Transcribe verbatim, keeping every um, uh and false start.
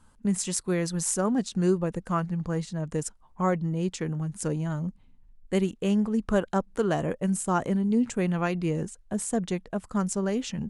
Mister Squares was so much moved by the contemplation of this hardened nature in one so young, that he angrily put up the letter and sought in a new train of ideas a subject of consolation.